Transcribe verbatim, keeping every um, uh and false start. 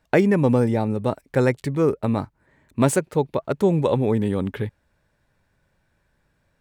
ꯑꯩꯅ ꯃꯃꯜ ꯌꯥꯝꯂꯕ ꯀꯜꯂꯦꯛꯇꯤꯕꯜ ꯑꯃ ꯃꯁꯛ ꯊꯣꯛꯄ ꯑꯇꯣꯡꯕ ꯑꯃ ꯑꯣꯏꯅ ꯌꯣꯟꯈ꯭ꯔꯦ꯫